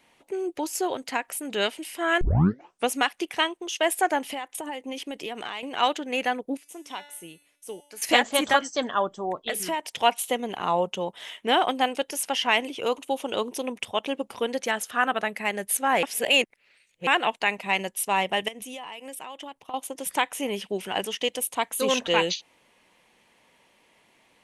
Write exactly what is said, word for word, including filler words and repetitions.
Busse und Taxen dürfen fahren. Was macht die Krankenschwester? Dann fährt sie halt nicht mit ihrem eigenen Auto. Ne, dann ruft sie 'n Taxi. So, das Dann fährt sie fährt dann trotzdem 'n Auto, es eben. fährt trotzdem 'n Auto, ne? Und dann wird das wahrscheinlich irgendwo von irgend so 'nem Trottel begründet: „Ja, es fahren aber dann keine zwei." Fahren auch dann keine zwei, weil wenn sie ihr eigenes Auto hat, braucht sie das Taxi nicht rufen, also steht das So Taxi 'n still. Quatsch.